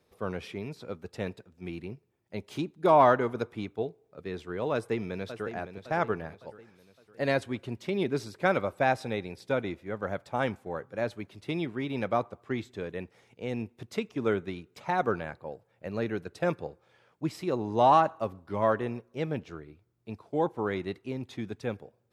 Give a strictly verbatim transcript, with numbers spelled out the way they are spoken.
furnishings of the tent of meeting, and keep guard over the people of Israel as they minister as they at minister, the tabernacle. And as we continue, this is kind of a fascinating study if you ever have time for it, but as we continue reading about the priesthood, and in particular the tabernacle and later the temple, we see a lot of garden imagery incorporated into the temple.